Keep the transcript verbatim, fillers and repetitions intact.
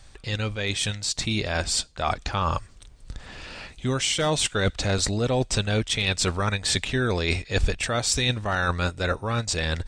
innovations t s dot com. Your shell script has little to no chance of running securely if it trusts the environment that it runs in